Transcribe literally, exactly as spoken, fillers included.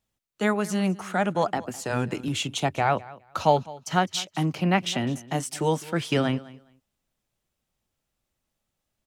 There was an incredible episode that you should check out called Touch and Connections as Tools for Healing.